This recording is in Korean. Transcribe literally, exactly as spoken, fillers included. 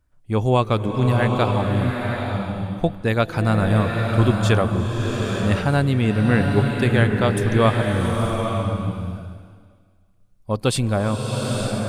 여호와가 누구냐 할까 하오니 혹 내가 가난하여 도둑질하고 내 하나님의 이름을 욕되게 할까 두려워하리니 어떠신가요?